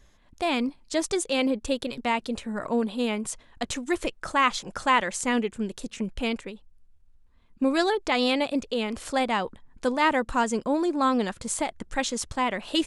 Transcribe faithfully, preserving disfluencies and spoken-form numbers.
Then, just as Anne had taken it back into her own hands, a terrific clash and clatter sounded from the kitchen pantry. Marilla, Diana, and Anne fled out, the latter pausing only long enough to set the precious platter